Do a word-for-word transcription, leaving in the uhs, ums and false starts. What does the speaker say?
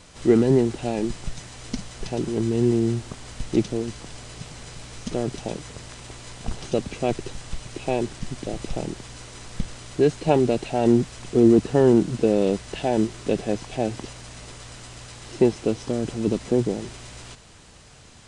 remaining time, time remaining equals start time. Subtract time dot time. This time dot time will return the time that has passed since the start of the program.